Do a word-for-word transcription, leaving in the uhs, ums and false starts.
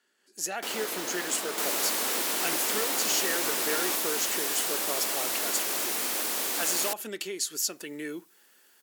Zach here from Traders for a Cause. I'm thrilled to share the very first Traders for a Cause podcast with you. As is often the case with something new,